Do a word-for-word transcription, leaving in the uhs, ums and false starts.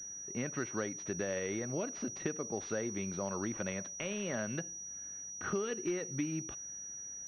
interest rates today, and what's the typical savings on a refinance, and could it be